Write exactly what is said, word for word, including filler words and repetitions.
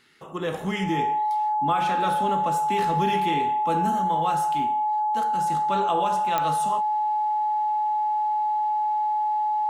خپل خوې دی ماشاءالله څونه پستې خبرې کوي په نرم اواز کې دقسې خپل اواز کې هغه صاف